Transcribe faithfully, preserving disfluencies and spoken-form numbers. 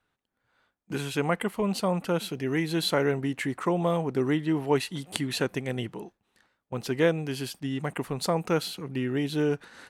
This is a microphone sound test with the Razer Seiren B three Chroma with the radio voice E Q setting enabled. Once again, this is the microphone sound test of the Razer